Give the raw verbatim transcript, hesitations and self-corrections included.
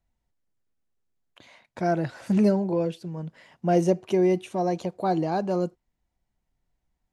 Cara, não gosto, mano. Mas é porque eu ia te falar que a coalhada, ela